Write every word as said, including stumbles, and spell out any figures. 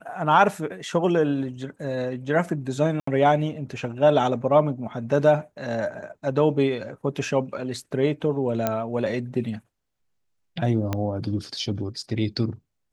انا عارف شغل الج- آه، الجرافيك ديزاينر، يعني انت شغال على برامج محددة، آه، ادوبي فوتوشوب الستريتور ولا ولا ايه الدنيا؟ ايوه، هو ادوبي فوتوشوب واكستريتور